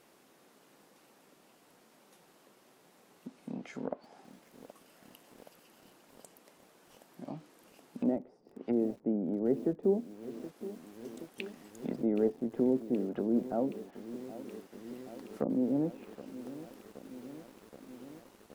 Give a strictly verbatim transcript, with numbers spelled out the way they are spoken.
Draw. Next is the eraser tool. Use the eraser tool to delete out from the image.